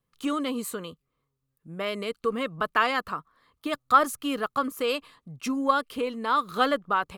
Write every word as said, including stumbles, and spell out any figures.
کیوں نہیں سنی؟ میں نے تمہیں بتایا تھا کہ قرض کی رقم سے جوا کھیلنا غلط بات ہے۔